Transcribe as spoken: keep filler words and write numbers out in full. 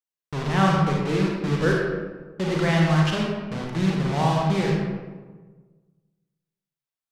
Now quickly, Rupert, said the Grand Marshal, leave them all here.